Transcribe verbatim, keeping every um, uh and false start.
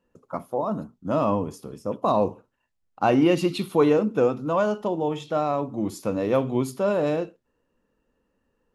Cafona? Não, eu estou em São Paulo. Aí a gente foi andando, não era tão longe da Augusta, né? E Augusta é